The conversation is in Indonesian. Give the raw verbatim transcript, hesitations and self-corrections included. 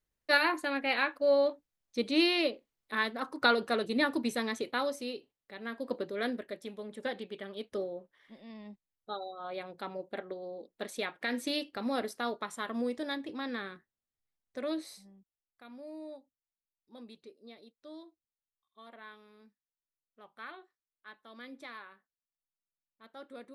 Kak, sama kayak aku. Jadi, ah, aku kalau kalau gini aku bisa ngasih tahu sih, karena aku kebetulan berkecimpung juga di bidang itu. Mm-mm. Eh, yang kamu perlu persiapkan sih, kamu harus tahu pasarmu itu nanti mana. Terus, Mm. kamu membidiknya itu orang lokal atau manca, atau dua-duanya.